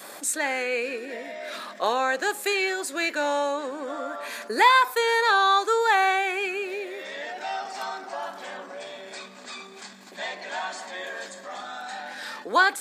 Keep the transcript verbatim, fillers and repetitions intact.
sleigh, o'er the fields we go, laughing all the way. Hear bells on bobtail ring, making our spirits bright. What